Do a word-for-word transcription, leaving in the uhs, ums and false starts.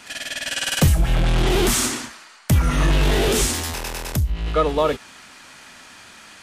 Got a lot of